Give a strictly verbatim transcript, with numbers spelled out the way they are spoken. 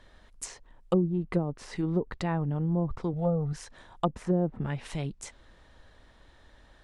O ye gods who look down on mortal woes, observe my fate.